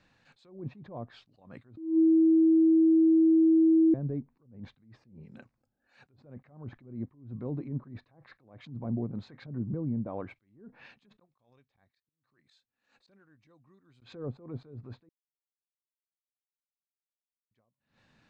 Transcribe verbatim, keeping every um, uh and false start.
So when she talks, lawmakers mandate remains to be seen. The Senate Commerce Committee approves a bill to increase tax collections by more than six hundred million dollars per year. Just don't call it a tax increase. Senator Joe Gruters of Sarasota says the state